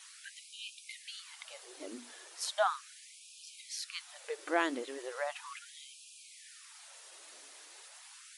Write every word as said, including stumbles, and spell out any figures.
but the heat and me had given him stung, as if his skin had been branded with a red hot